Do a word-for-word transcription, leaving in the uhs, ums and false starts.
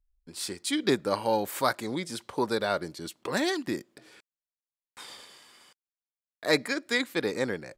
And shit, you did the whole fucking, we just pulled it out and just blamed it. A good thing for the internet.